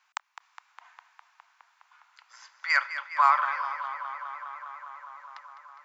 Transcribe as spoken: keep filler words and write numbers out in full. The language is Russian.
Сбер тупорылый.